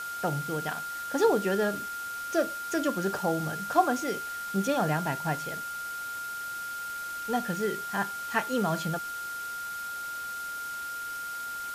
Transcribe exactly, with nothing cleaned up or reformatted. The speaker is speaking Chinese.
动作这样。可是我觉得这这就不是抠门，抠门是你今天有两百块钱，那可是他他一毛钱都